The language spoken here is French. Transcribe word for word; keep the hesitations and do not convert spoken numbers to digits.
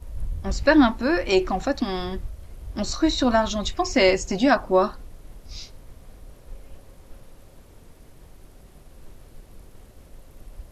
On se perd un peu et qu'en fait on, on se rue sur l'argent. Tu penses que c'est- c'était dû à quoi?